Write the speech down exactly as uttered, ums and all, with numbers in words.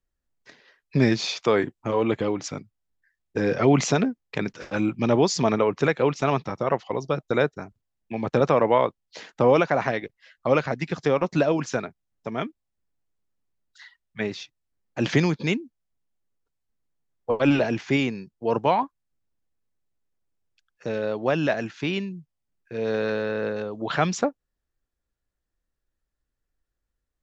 ماشي طيب، هقول لك اول سنه. آه، اول سنه كانت ال- ما انا بص، ما انا لو قلت لك اول سنه ما انت هتعرف خلاص بقى الثلاثه. هما ثلاثه ورا بعض. طب اقول لك على حاجه، هقول لك هديك اختيارات لاول سنه. تمام. ماشي. ألفين واثنين ولا ألفين وأربعة آه، ولا ألفين وخمسة